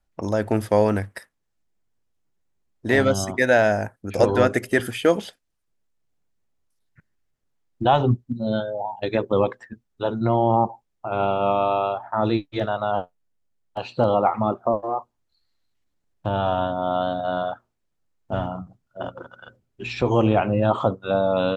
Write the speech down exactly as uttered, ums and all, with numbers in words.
الله يكون في عونك. ليه بس آه كده؟ بتقضي وقت شغل. كتير في الشغل؟ لازم آه أقضي وقت، لأنه آه حاليا أنا أشتغل أعمال حرة. آه آه آه الشغل يعني ياخذ